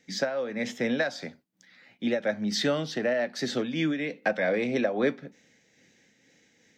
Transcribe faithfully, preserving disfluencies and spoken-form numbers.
en este enlace y la transmisión será de acceso libre a través de la web